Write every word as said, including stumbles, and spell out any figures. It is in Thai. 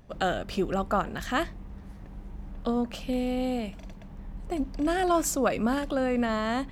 เอ่อผิวเราก่อนนะคะโอเคแต่หน้าเราสวยมากเลยนะ